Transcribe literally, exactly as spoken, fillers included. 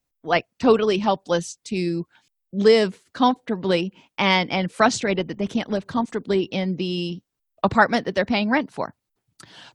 like totally helpless to live comfortably and and frustrated that they can't live comfortably in the apartment that they're paying rent for.